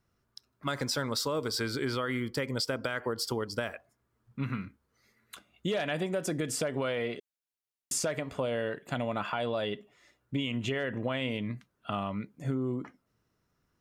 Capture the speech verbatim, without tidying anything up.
my concern with Slovis is, is are you taking a step backwards towards that? Mm-hmm. Yeah, and I think that's a good segue. Second player kind of want to highlight being Jared Wayne, um, who